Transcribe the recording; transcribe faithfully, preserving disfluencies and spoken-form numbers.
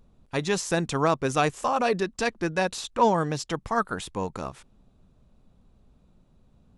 I just sent her up as I thought I detected that storm Mister Parker spoke of.